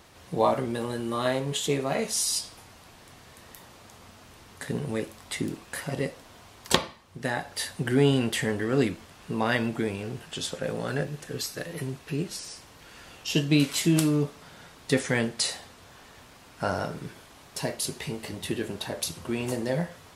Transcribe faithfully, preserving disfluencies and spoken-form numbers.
watermelon lime shave ice. Couldn't wait to cut it. That green turned really lime green, just what I wanted. There's the end piece. Should be two different um, types of pink and two different types of green in there.